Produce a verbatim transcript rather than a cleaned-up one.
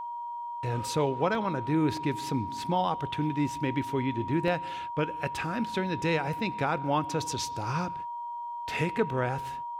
And so what I want to do is give some small opportunities maybe for you to do that. But at times during the day, I think God wants us to stop, take a breath,